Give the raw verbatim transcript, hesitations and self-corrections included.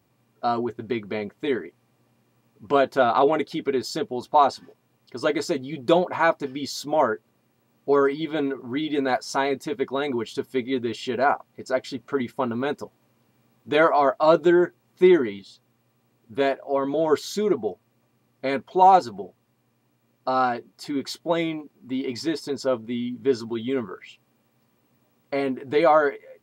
uh, with the Big Bang Theory. But uh, I want to keep it as simple as possible. Because like I said, you don't have to be smart or even read in that scientific language to figure this shit out. It's actually pretty fundamental. There are other theories that are more suitable and plausible uh, to explain the existence of the visible universe. And they are